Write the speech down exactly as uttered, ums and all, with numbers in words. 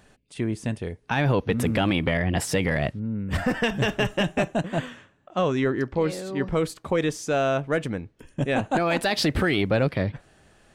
chewy center. I hope it's mm. a gummy bear and a cigarette. Mm. Oh, your your post Ew. your post coitus uh, regimen. Yeah. No, it's actually pre, but okay.